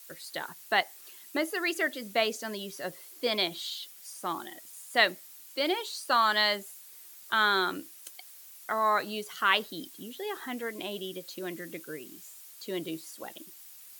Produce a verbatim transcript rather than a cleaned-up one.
or stuff. But most of the research is based on the use of Finnish saunas. So Finnish saunas um, are use high heat, usually one hundred eighty to two hundred degrees, to induce sweating.